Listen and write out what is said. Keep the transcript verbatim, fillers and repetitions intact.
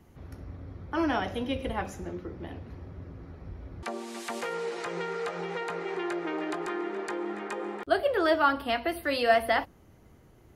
I don't know, I think it could have some improvement. Looking to live on campus for U S F?